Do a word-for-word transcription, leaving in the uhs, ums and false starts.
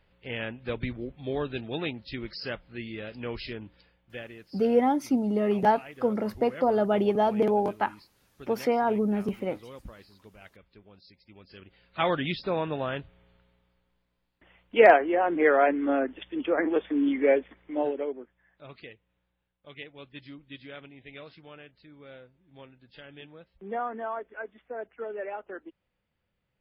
and they'll be more than willing to accept the uh, notion that it's de gran similaridad con respecto a la variedad de Bogotá. Posee algunas diferencias. Howard, are you still on the line? Yeah, yeah, I'm here. I'm uh, just enjoying listening to you guys mull it over. Okay. Okay, well, did you did you have anything else you wanted to uh, wanted to chime in with? No, no, I, I just thought I'd throw that out there.